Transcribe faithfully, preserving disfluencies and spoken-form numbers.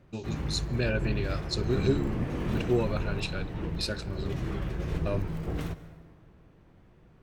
Mehr oder weniger. So mit hoher Wahrscheinlichkeit. Ich sag's mal so. Ähm